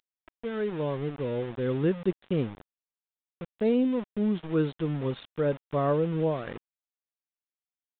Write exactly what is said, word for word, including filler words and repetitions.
Very long ago there lived a king, the fame of whose wisdom was spread far and wide.